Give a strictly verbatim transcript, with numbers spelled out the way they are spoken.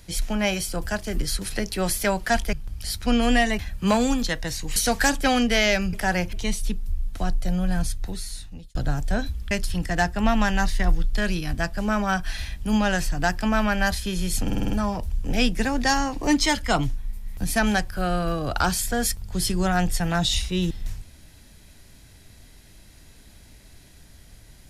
Îi spune, este o carte de suflet, este o carte, spun unele, mă unge pe suflet. Este o carte unde, care chestii poate nu le-am spus niciodată, cred, fiindcă dacă mama n-ar fi avut tăria, dacă mama nu mă lăsa, dacă mama n-ar fi zis, nu, e greu, dar încercăm. Înseamnă că astăzi, cu siguranță, n-aș fi